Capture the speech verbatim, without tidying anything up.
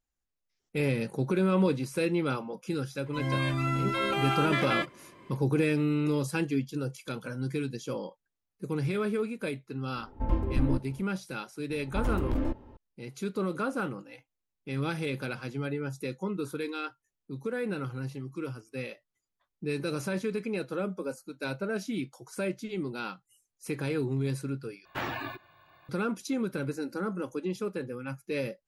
ええ、国連はもう実際にはもう機能しなくなっちゃったんでね。で、トランプは、まあ、国連のさんじゅういちの機関から抜けるでしょう。で、この平和評議会っていうのは、えー、もうできました。それでガザの、えー、中東のガザのね、えー、和平から始まりまして、今度それがウクライナの話にも来るはずで、で、だから最終的にはトランプが作った新しい国際チームが世界を運営するという。トランプチームってのは別にトランプの個人商店ではなくて、